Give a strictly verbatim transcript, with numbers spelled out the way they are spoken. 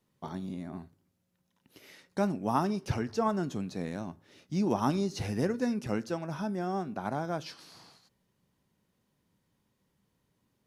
왕이에요. 그러니까 왕이 결정하는 존재예요. 이 왕이 제대로 된 결정을 하면 나라가 슉